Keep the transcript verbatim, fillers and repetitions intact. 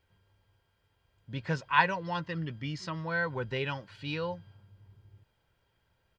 Because I don't want them to be somewhere where they don't feel